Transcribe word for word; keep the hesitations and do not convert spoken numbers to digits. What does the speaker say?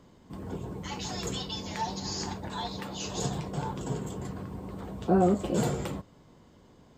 Actually, me neither. I just, I was just like that. Oh, okay.